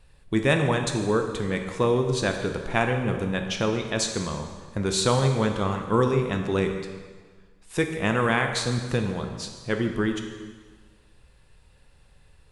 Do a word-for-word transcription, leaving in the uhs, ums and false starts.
We then went to work to make clothes after the pattern of the Netchelli Eskimo, and the sewing went on early and late. Thick anoraks and thin ones, heavy breech,